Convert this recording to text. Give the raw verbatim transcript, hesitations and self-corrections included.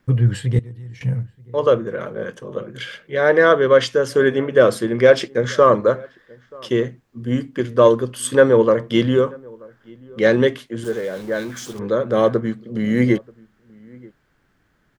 Bu duygusu geliyor diye düşünüyorum. Olabilir abi, evet olabilir. Yani abi başta söylediğim bir daha söyleyeyim. Gerçekten şu anda ki büyük bir dalga tsunami olarak geliyor. Gelmek üzere yani gelmiş durumda. Daha da büyük büyüğü geliyor.